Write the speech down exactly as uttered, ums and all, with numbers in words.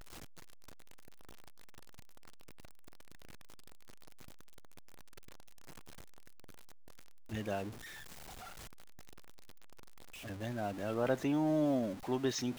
Verdade. É verdade. Agora tem um clube assim